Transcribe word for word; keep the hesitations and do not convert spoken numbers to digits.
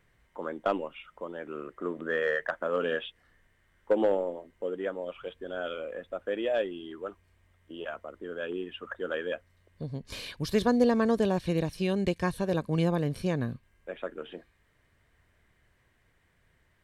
comentamos con el Club de Cazadores cómo podríamos gestionar esta feria y bueno, y a partir de ahí surgió la idea. Uh-huh. Ustedes van de la mano de la Federación de Caza de la Comunidad Valenciana. Exacto, sí.